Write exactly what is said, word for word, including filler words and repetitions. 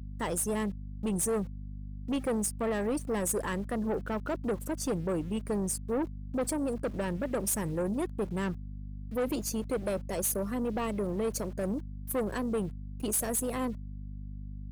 tại Xi'an, Bình Dương. Beacons Polaris là dự án căn hộ cao cấp được phát triển bởi Beacons Group, một trong những tập đoàn bất động sản lớn nhất Việt Nam. Với vị trí tuyệt đẹp tại số hai mươi ba đường Lê Trọng Tấn, phường An Bình, thị xã Di An,